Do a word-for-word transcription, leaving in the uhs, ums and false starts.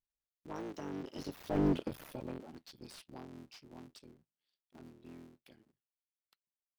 Wang Dan is a friend of fellow activist Wang Chuanto and Liu Gang.